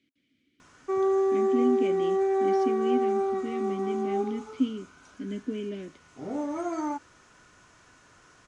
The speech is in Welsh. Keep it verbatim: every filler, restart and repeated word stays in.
Mae'n glyn gen i, nes i wir anghofio mynd i mewn i'r tŷ yn y gwaelod.